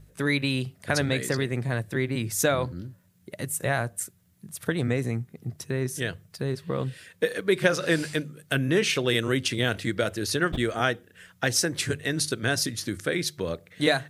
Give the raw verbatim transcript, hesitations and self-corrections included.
three D, kind of makes everything kind of three D. So mm-hmm. it's yeah, it's it's pretty amazing in today's yeah. today's world. Because in, in initially in reaching out to you about this interview, I I sent you an instant message through Facebook. Yeah.